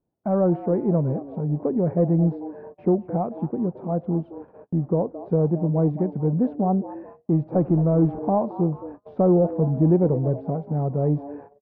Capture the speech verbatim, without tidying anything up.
arrow straight in on it. So you've got your headings, shortcuts, you've got your titles, you've got uh, different ways to get to it. And this one is taking those parts of so often delivered on websites nowadays,